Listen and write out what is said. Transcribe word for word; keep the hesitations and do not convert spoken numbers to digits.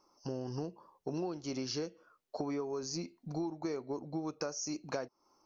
muntu umwungirije ku buyobozi bw'urwego rw'ubutasi bwa